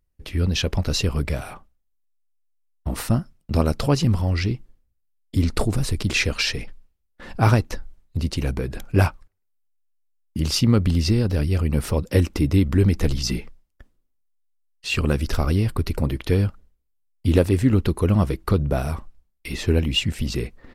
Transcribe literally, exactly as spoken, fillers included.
n'échappant à ses regards. Enfin, dans la troisième rangée, il trouva ce qu'il cherchait. « Arrête !» dit-il à Bud. « Là !» Ils s'immobilisèrent derrière une Ford L T D bleu métallisé. Sur la vitre arrière, côté conducteur, il avait vu l'autocollant avec code barre, et cela lui suffisait.